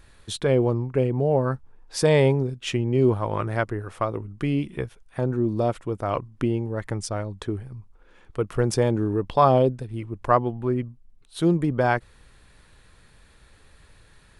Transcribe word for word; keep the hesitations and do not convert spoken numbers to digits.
Stay one day more, saying that she knew how unhappy her father would be if Andrew left without being reconciled to him. But Prince Andrew replied that he would probably soon be back.